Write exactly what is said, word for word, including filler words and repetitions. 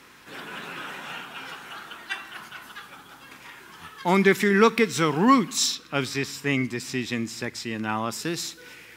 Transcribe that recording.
And if you look at the roots of this thing, decision sexy analysis,